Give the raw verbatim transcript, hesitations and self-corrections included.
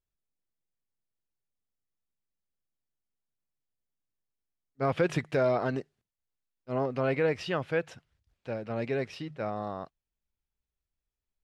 Bah, en fait, c'est que t'as un... dans la, dans la galaxie, en fait, t'as... dans la galaxie, t'as un...